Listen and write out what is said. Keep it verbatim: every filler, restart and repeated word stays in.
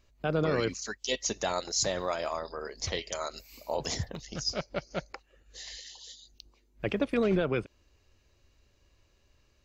I don't know. Where you forget to don the samurai armor and take on all the enemies. I get the feeling that with